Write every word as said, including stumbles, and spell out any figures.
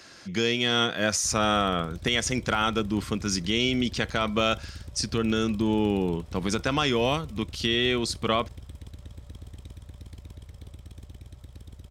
ganha essa... tem essa entrada do fantasy game que acaba se tornando talvez até maior do que os próprios